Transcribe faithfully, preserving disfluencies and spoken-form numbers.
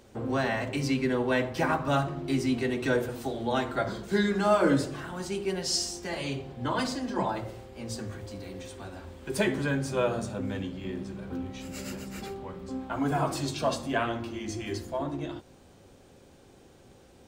Where is he going to wear Gabba? Is he going to go for full lycra? Who knows? How is he going to stay nice and dry in some pretty dangerous weather? The tape presenter has had many years of evolution to get to this point, and without his trusty Allen keys, he is finding it